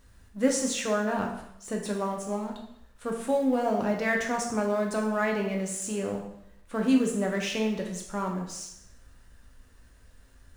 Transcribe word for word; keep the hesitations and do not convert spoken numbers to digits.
"This is sure enough," said Sir Launcelot, "for full well I dare trust my lord's own writing and his seal, for he was never shamed of his promise."